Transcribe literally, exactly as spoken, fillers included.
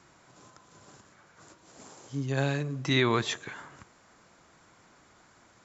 я девочка